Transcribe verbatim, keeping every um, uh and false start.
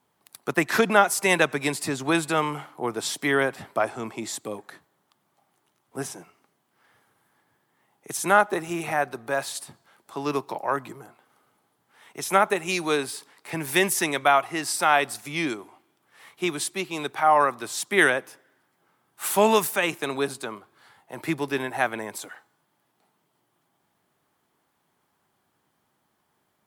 But they could not stand up against his wisdom or the Spirit by whom he spoke. Listen, it's not that he had the best political argument. It's not that he was convincing about his side's view. He was speaking the power of the Spirit, full of faith and wisdom, and people didn't have an answer.